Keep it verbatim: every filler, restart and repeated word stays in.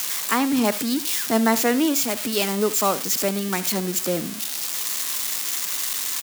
I'm happy when my family is happy and I look forward to spending my time with them.